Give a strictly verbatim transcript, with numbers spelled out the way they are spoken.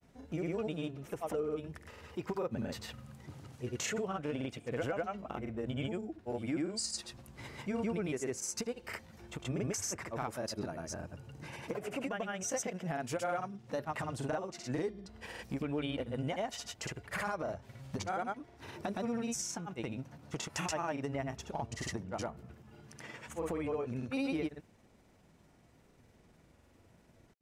you will need the following equipment. A two hundred litre drum, either new or used. You will need a stick to mix the cow fertilizer. If you're buying a second-hand drum that comes without lid, you will need a net to cover the drum, and you will need something to tie the net onto the drum. For your immediate